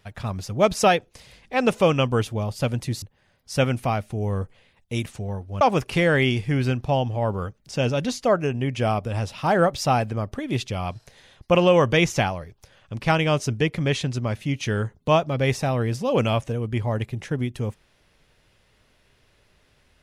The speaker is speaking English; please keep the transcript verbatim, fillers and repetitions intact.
dot com is the website, and the phone number as well, seven two seven, seven five four, eight four one. Off with Carrie, who's in Palm Harbor, says, I just started a new job that has higher upside than my previous job, but a lower base salary. I'm counting on some big commissions in my future, but my base salary is low enough that it would be hard to contribute to a